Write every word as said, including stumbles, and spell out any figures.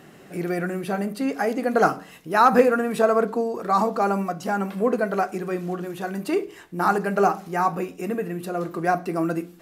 ఇరవై రెండు నిమిషాల నుంచి ఐదు గంటల యాభై రెండు నిమిషాల వరకు, రాహుకాలం మధ్యాహ్నం మూడు గంటల ఇరవై మూడు నిమిషాల నుంచి నాలుగు గంటల యాభై ఎనిమిది నిమిషాల వరకు వ్యాప్తిగా ఉన్నది.